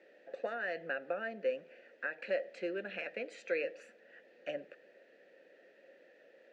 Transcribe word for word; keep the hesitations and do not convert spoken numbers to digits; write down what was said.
applied my binding, I cut two and a half inch strips and